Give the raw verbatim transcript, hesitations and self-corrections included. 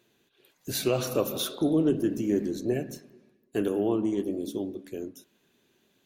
De slachtoffers koene de dieders net en de oanlieding is ûnbekend.